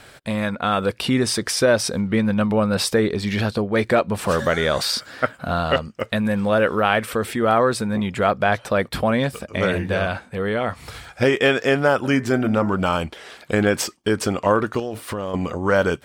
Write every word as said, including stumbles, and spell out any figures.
And uh, the key to success and being the number one in the state is you just have to wake up before everybody else, um, and then let it ride for a few hours, and then you drop back to like twentieth, and there, uh, there we are. Hey, and, and that leads into number nine, and it's it's an article from Reddit